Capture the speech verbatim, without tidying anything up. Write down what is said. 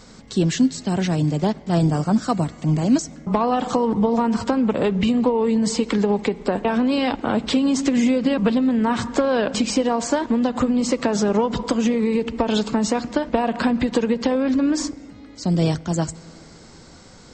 кемшін тұстары жайында да дайындалған хабарды тыңдаймыз. Бал арқылы болғандықтан бір бинго ойыны секілді болып кетті. Яғни кеңестік жүйеде білімін нақты тексере алса, мұнда көбінесе қазір роботтық жүйеге кетіп бара жатқан сияқты, бәрі компьютерге тәуелдіміз. Сондай-ақ Қазақстан